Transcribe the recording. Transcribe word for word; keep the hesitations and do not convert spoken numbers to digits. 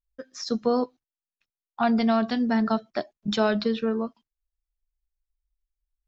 suburb on the northern bank of the Georges River.